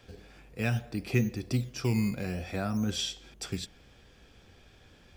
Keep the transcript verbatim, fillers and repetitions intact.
er det kendte diktum af Hermes Trismegistus.